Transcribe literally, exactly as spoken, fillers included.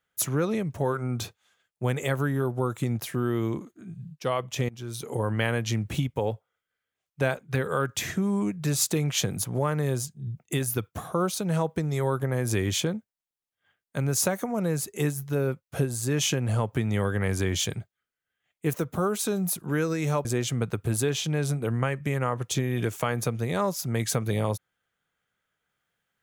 It's really important whenever you're working through job changes or managing people that there are two distinctions. One is, is the person helping the organization? And the second one is, is the position helping the organization? If the person's really helping the organization, but the position isn't, there might be an opportunity to find something else and make something else.